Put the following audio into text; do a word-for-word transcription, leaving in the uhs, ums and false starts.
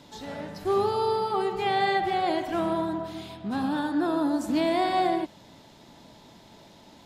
Że Twój w niebie tron ma noc nie